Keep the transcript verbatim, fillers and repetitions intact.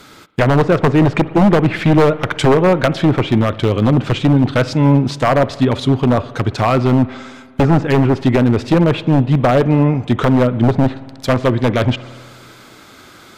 Ja, man muss erstmal sehen, es gibt unglaublich viele Akteure, ganz viele verschiedene Akteure, ne, mit verschiedenen Interessen, Startups, die auf Suche nach Kapital sind, Business Angels, die gerne investieren möchten. Die beiden, die können ja, die müssen nicht zwangsläufig in der gleichen